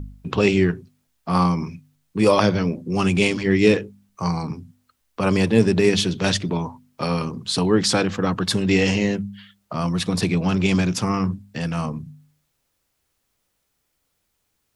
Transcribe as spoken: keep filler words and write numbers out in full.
play here. Um, we all haven't won a game here yet. Um, but, I mean, at the end of the day, it's just basketball. Uh, so we're excited for the opportunity at hand. Um, we're just going to take it one game at a time. And, um,